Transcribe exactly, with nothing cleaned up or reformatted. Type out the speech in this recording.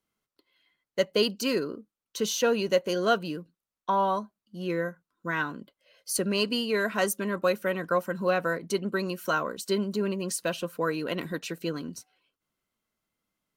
that they do to show you that they love you all year round. So maybe your husband or boyfriend or girlfriend, whoever, didn't bring you flowers, didn't do anything special for you, and it hurt your feelings.